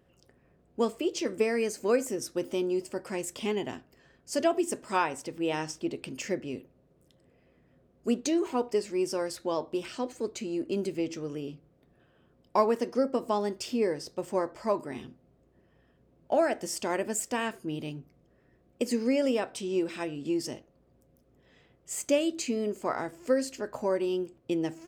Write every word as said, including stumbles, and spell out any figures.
We'll feature various voices within Youth for Christ Canada, so don't be surprised if we ask you to contribute. We do hope this resource will be helpful to you individually, or with a group of volunteers before a program, or at the start of a staff meeting. It's really up to you how you use it. Stay tuned for our first recording in the